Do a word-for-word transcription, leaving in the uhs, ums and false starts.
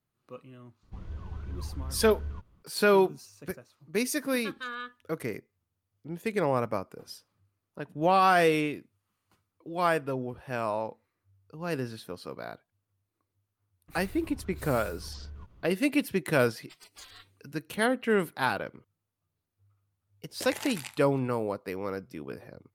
but you know, he was smart. So, so b- basically, okay, I'm thinking a lot about this. Like, why, why the hell, why does this feel so bad? I think it's because, I think it's because he, the character of Adam, it's like they don't know what they want to do with him.